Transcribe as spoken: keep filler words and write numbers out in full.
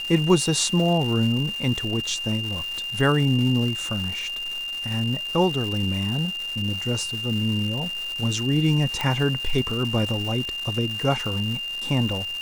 It was a small room into which they looked, very meanly furnished. An elderly man, in the dress of a menial, was reading a tattered paper by the light of a guttering candle.